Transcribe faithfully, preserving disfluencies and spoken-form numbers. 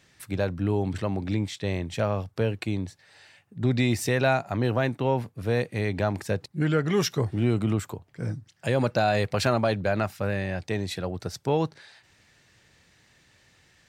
גלעד בלום, שלמה גלינשטיין, שחר פרקינס, דודי סלע, אמיר ויינטרוב, וגם קצת... יוליה גלושקו. יוליה גלושקו. כן. היום אתה פרשן הבית בענף הטניס של ערוץ הספורט.